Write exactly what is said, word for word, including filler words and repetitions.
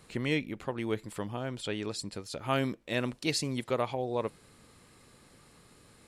commute, you're probably working from home, so you're listening to this at home, and I'm guessing you've got a whole lot of